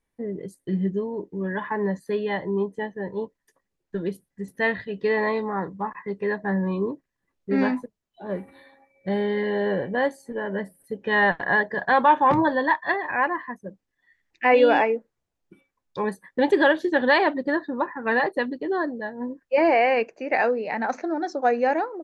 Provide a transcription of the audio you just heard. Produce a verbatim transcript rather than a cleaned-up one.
الاس- الهدوء والراحة النفسية، ان انت مثلا ايه تبقي تسترخي كده نايمة على البحر كده، فاهماني؟ بيبقى امم. احسن أوي. أه بس بقى بس ك... ك... انا بعرف اعوم ولا لا؟ على حسب. ايوه في ايوه. بس طب انت جربتي تغرقي قبل كده في البحر؟ غرقتي قبل كده ولا؟ ياه كتير قوي، انا اصلا وانا صغيره ما